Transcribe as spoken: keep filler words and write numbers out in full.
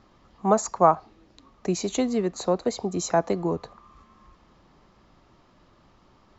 москва тысяча девятьсот восьмидесятый год